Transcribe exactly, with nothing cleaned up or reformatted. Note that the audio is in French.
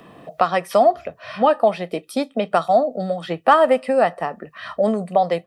Par exemple, moi quand j'étais petite, mes parents, on mangeait pas avec eux à table. On nous demandait